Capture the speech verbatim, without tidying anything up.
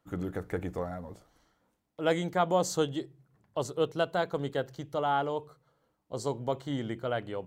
működőket kell kitalálnod? Leginkább az, hogy az ötletek, amiket kitalálok, azokba kiillik a legjobb.